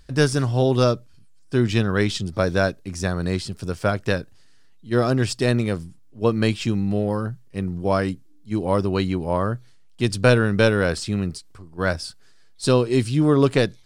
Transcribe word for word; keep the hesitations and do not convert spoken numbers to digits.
It doesn't hold up through generations by that examination for the fact that your understanding of what makes you more and why you are the way you are gets better and better as humans progress. So if you were to look at